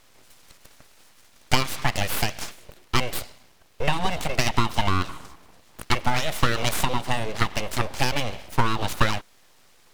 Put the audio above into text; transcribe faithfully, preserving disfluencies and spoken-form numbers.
That's what is it, and no one can be above the law. And Berea Farm is some of whom have been campaigning for almost five